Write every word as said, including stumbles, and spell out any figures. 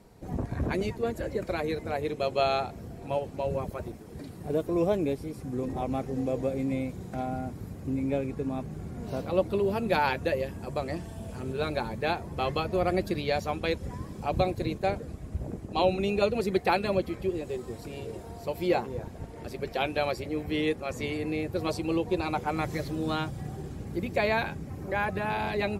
Hanya itu aja dia terakhir-terakhir Baba mau mau wafat itu. Ada keluhan nggak sih sebelum almarhum Baba ini uh, meninggal gitu, maaf? Saat... Kalau keluhan nggak ada ya Abang ya, alhamdulillah nggak ada. Baba tuh orangnya ceria, sampai Abang cerita mau meninggal tuh masih bercanda sama cucunya tadi itu, si Sofia. Iya. Masih bercanda, masih nyubit, masih ini, terus masih melukin anak-anaknya semua. Jadi kayak nggak ada yang